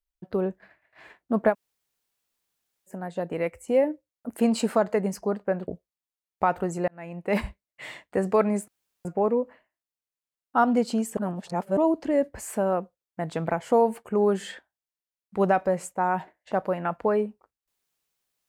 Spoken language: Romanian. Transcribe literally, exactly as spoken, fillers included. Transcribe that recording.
Nu prea în acea direcție, fiind și foarte din scurt, pentru patru zile înainte de zbornic zborul, am decis să nu știu, road trip, să mergem Brașov, Cluj, Budapesta și apoi înapoi.